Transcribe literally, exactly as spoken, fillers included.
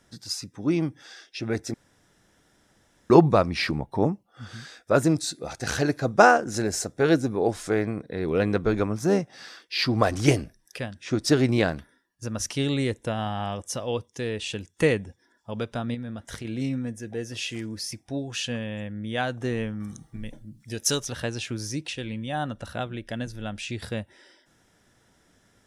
את הסיפורים שבעצם לא בא משום מקום, ואז החלק הבא זה לספר את זה באופן, אולי נדבר גם על זה, שהוא מעניין, שהוא יוצר עניין. זה מזכיר לי את ההרצאות של טד, הרבה פעמים הם מתחילים את זה באיזשהו סיפור שמיד יוצר אצלך איזשהו זיק של עניין, אתה חייב להיכנס ולהמשיך